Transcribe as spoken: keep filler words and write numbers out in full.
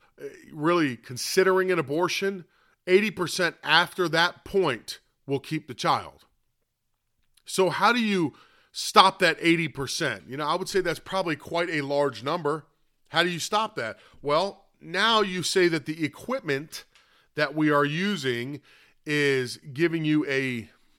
really considering an abortion, eighty percent after that point will keep the child. So how do you stop that eighty percent? You know, I would say that's probably quite a large number. How do you stop that? Well, now you say that the equipment that we are using is giving you a